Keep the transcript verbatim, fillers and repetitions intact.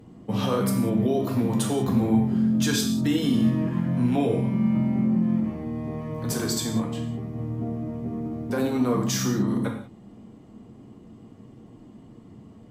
Hurt more, walk more, talk more, just be more until it's too much. Then you'll know true